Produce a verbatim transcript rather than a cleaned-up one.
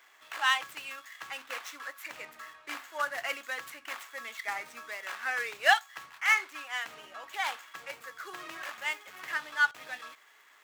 apply to you and get you a ticket before the early bird tickets finish, guys. You better hurry up and D M me, okay? It's a cool new event. It's coming up. You're going to be